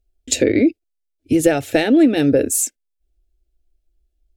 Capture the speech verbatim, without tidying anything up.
Two is our family members.